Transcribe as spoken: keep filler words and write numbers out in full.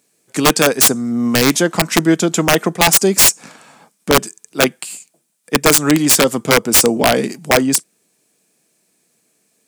glitter is a major contributor to microplastics, but like it doesn't really serve a purpose. So why why use